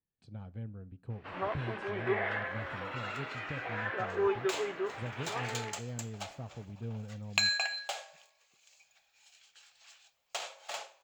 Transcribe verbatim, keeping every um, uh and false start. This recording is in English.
to November and be caught with pants and have nothing to do, which is definitely not going to happen. Because I get the, the only other stuff we'll be doing, and I'm